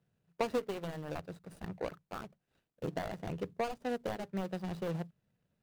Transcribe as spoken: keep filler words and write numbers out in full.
positiivinen yllätys, kun sen kurkkaat itse. Ja senkin puolesta sä tiedät, miltä se on siihen